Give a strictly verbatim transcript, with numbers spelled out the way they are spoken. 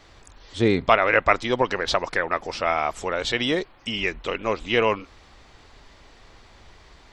sí. para ver el partido porque pensamos que era una cosa fuera de serie y entonces nos dieron